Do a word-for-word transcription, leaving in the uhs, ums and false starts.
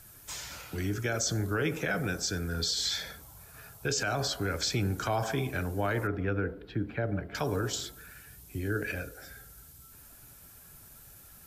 We've got some gray cabinets in this this house. We have seen coffee and white are the other two cabinet colors here at